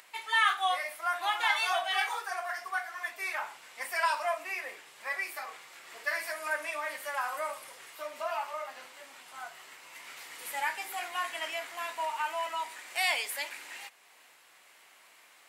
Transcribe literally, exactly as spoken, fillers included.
El flaco. El flaco. No te digo, pero... Pregúntalo para que tú veas que no es mentira. Ese ladrón, dile. Revísalo. Usted el celular mío ahí, ese ladrón. Son dos ladrones que usted no sabe. ¿Y será que el celular que le dio el flaco a Lolo es ese?